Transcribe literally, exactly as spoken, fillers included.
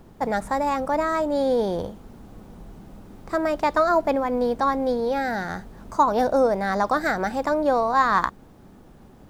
แต่นักแสดงก็ได้นี่ทำไมแกต้องเอาเป็นวันนี้ตอนนี้อ่ะของอย่างอื่นนะเราก็หามาให้ต้องเยอะอ่ะ